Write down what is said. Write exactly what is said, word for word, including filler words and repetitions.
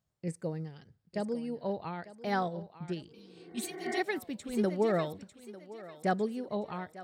is going on. W O R L D. You see the difference between the world, W O R